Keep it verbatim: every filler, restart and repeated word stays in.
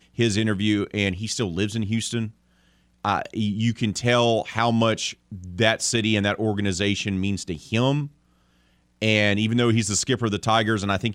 his interview, and he still lives in Houston. Uh, you can tell how much that city and that organization means to him. And even though he's the skipper of the Tigers, and I think